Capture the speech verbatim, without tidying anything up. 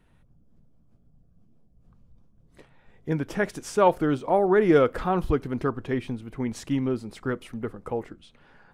In the text itself, there is already a conflict of interpretations between schemas and scripts from different cultures.